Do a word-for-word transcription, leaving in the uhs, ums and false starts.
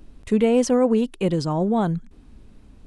Two days or a week, it is all one.